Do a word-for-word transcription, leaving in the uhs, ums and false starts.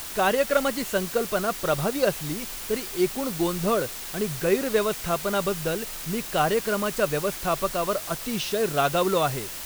कार्यक्रमाची संकल्पना प्रभावी असली तरी एकूण गोंधळ आणि गैरव्यवस्थापनाबद्दल मी कार्यक्रमाच्या व्यवस्थापकावर अतिशय रागावलो आहे.